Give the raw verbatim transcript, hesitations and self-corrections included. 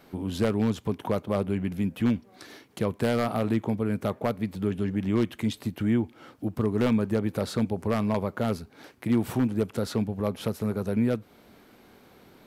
o zero onze ponto quatro barra dois mil e vinte e um, que altera a Lei Complementar quatrocentos e vinte e dois de dois mil e oito, que instituiu o Programa de Habitação Popular Nova Casa, cria o Fundo de Habitação Popular do Estado de Santa Catarina.